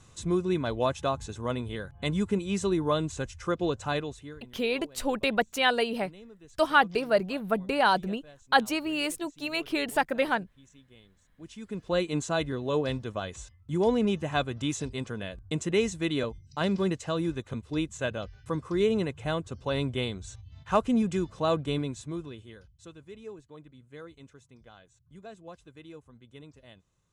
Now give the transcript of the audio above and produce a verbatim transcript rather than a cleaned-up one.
Smoothly my Watch Dogs is running here, and you can easily run such triple titles here. ਖੇਡ ਛੋਟੇ ਬੱਚਿਆਂ ਲਈ ਹੈ। ਤੁਹਾਡੇ ਵਰਗੇ ਵੱਡੇ ਆਦਮੀ ਅਜੇ ਵੀ ਇਸ ਨੂੰ ਕਿਵੇਂ ਖੇਡ ਸਕਦੇ ਹਨ? Which you can play inside your low-end device. You only need to have a decent internet. In today's video, I'm going to tell you the complete setup, from creating an account to playing games. How can you do cloud gaming smoothly here? So the video is going to be very interesting, guys. You guys watch the video from beginning to end.